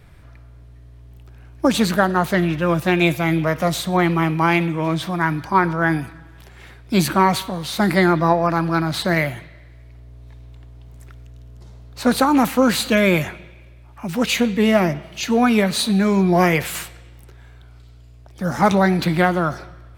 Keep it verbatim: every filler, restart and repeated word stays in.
which has got nothing to do with anything, but that's the way my mind goes when I'm pondering these Gospels, thinking about what I'm going to say. So it's on the first day of what should be a joyous new life. They're huddling together